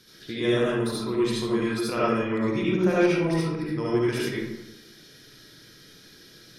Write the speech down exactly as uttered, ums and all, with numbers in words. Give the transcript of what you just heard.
Клиентам сотрудничество между странами могли бы также, может быть, новые перспективы.